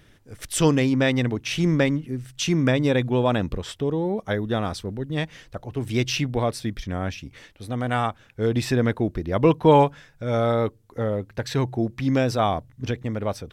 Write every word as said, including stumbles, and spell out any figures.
v co nejméně, nebo čím méně, v čím méně regulovaném prostoru a je udělaná svobodně, tak o to větší bohatství přináší. To znamená, když si jdeme koupit jablko, tak si ho koupíme za, řekněme, dvacet